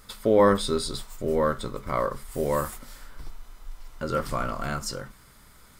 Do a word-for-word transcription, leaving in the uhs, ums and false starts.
four, so this is four to the power of four as our final answer.